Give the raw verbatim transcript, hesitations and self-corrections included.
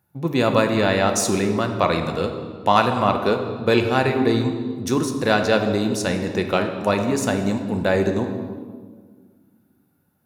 ഉപവ്യാപാരിയായ സുലൈമാൻ പറയുന്നത്, പാലന്മാർക്ക് ബൽഹാരയുടെയും ജുർസ് രാജാവിന്റെയും സൈന്യത്തേക്കാൾ വലിയ സൈന്യം ഉണ്ടായിരുന്നു.